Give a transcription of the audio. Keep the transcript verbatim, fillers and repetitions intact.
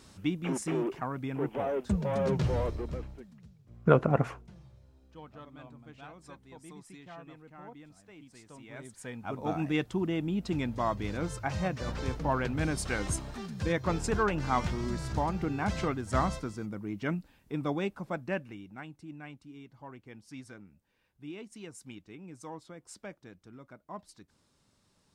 بي بي سي Caribbean Report. لو تعرفوا Government officials of the Association of Caribbean States A C S have opened their two-day meeting in Barbados ahead of their foreign ministers. They are considering how to respond to natural disasters in the region in the wake of a deadly nineteen ninety-eight hurricane season. The A C S meeting is also expected to look at obstacles